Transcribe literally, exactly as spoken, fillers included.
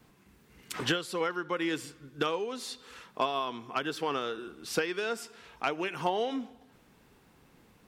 just so everybody is, knows, um, I just want to say this. I went home